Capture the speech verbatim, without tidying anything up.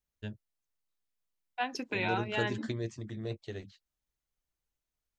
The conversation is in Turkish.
Bence de ya Onların kadir yani kıymetini bilmek gerek.